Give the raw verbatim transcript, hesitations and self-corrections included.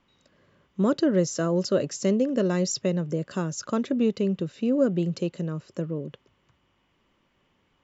motorists are also extending the lifespan of their cars contributing to fewer being taken off the road